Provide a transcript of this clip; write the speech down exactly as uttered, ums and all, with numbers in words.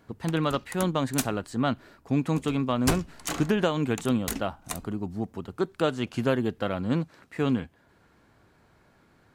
팬들마다 표현 방식은 달랐지만 공통적인 반응은 그들다운 결정이었다. 그리고 무엇보다 끝까지 기다리겠다라는 표현을